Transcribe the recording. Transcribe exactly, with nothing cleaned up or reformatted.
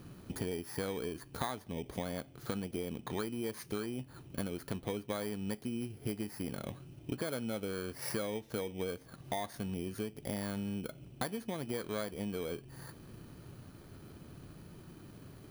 Today's show is Cosmo Plant from the game Gradius three, and it was composed by Miki Higashino. We got another show filled with awesome music, and I just want to get right into it.